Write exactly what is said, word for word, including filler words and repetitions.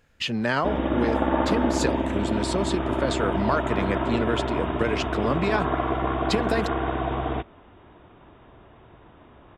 Now with Tim Silk, who's an associate professor of marketing at the University of British Columbia. Tim, thanks.